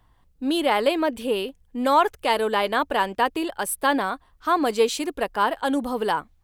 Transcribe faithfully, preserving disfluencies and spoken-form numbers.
मी रॅलेमध्ये north Carolina प्रांतातील असताना हा मजेशीर प्रकार अनुभवला.